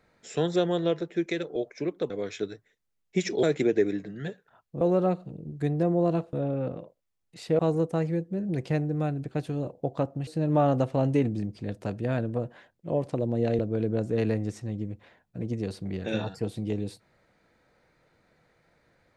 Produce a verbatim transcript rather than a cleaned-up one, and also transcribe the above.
Son zamanlarda Türkiye'de okçuluk da başladı. Hiç o takip edebildin mi? Olarak gündem olarak e, şey fazla takip etmedim de kendim hani birkaç o- ok atmıştım. Yani manada falan değil bizimkiler tabii. Yani bu ortalama yayla böyle biraz eğlencesine gibi. Hani gidiyorsun bir yere He. atıyorsun geliyorsun.